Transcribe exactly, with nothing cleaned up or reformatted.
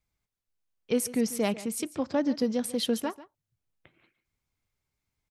Est-ce que c'est accessible pour toi de te dire ces choses-là?